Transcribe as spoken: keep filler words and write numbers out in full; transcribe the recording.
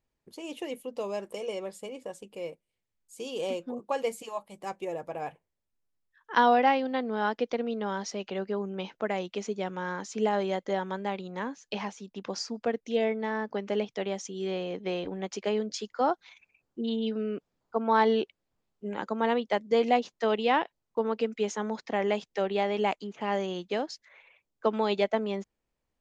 Sí, yo disfruto ver tele, de ver series, así que sí, eh, cu- Ujú. ¿cuál decís vos que está piola para ver? Ahora hay una nueva que terminó hace creo que un mes por ahí que se llama Si la vida te da mandarinas. Es así tipo súper tierna, cuenta la historia así de, de una chica y un chico y mm, como al, na- como a la mitad de la historia, como que empieza a mostrar la historia de la hija de ellos, como ella también